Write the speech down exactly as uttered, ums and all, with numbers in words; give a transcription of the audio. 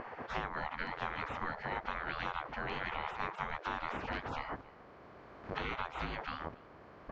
Keyword, incoming for group and related parameters into a data structure. Data table.